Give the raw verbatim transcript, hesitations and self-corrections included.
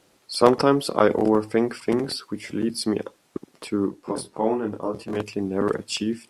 Sometimes I overthink things, which leads me to postpone and ultimately never achieve